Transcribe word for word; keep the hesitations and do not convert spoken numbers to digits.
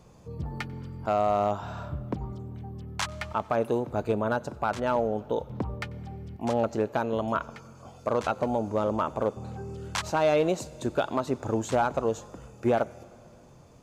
uh, apa itu bagaimana cepatnya untuk mengecilkan lemak perut atau membuang lemak perut. Saya ini juga masih berusaha terus biar